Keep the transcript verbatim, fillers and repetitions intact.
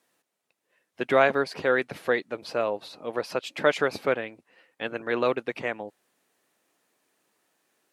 The drivers carried the freight themselves over such treacherous footing and then reloaded the camels.